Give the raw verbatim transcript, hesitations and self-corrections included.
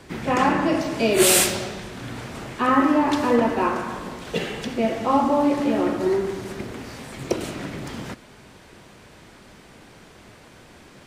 Karg Elio, aria alla Bach, per oboe e organo.